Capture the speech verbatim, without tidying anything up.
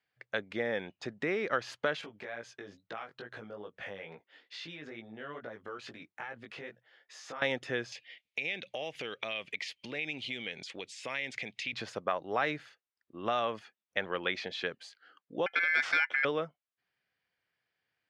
again. Today, our special guest is Doctor Camilla Pang. She is a neurodiversity advocate, scientist, and author of Explaining Humans: What Science Can Teach Us About Life, Love, and Relationships. Welcome, Camilla.